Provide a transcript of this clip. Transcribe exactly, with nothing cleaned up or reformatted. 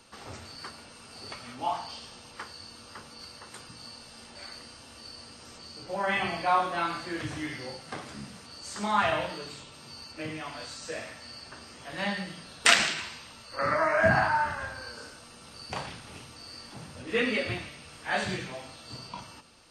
and watched. The poor animal gobbled down the food as usual, smiled, which made me almost sick, and then but he didn't get me, as usual.